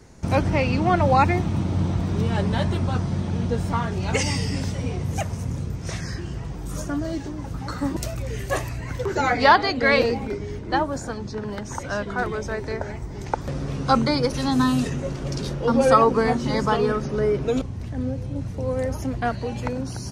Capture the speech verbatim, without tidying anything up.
Okay, you want a water? Yeah, nothing but Dasani. I don't want fish. Somebody do Y'all did great. That was some gymnast uh, cartwheels right there. Update, it's in the night. I'm sober. Everybody else lit. I'm looking for some apple juice.